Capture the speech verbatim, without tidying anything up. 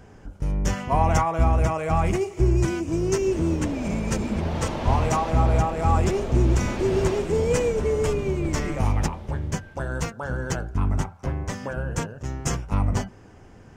Ollie, ollie, ollie, ollie, ollie. Ollie, ollie, ollie, ollie, ollie.